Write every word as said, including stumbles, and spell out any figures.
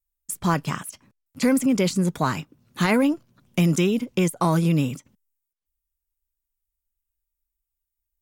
podcast. Terms and conditions apply. Hiring? Indeed is all you need.